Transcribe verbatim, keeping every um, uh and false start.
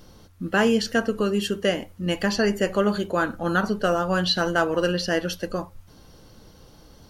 Bai eskatuko dizute nekazaritza ekologikoan onartuta dagoen salda bordelesa erosteko?